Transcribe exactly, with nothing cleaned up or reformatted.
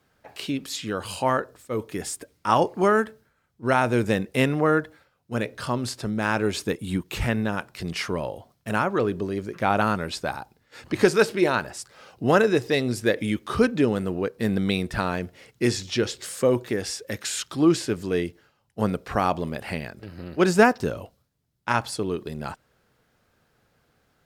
keeps your heart focused outward rather than inward when it comes to matters that you cannot control. And I really believe that God honors that. Because let's be honest, one of the things that you could do in the in the meantime is just focus exclusively on the problem at hand. Mm-hmm. What does that do? Absolutely nothing.